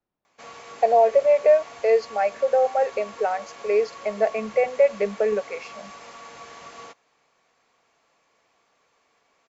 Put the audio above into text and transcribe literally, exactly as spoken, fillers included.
An alternative is microdermal implants placed in the intended dimple location.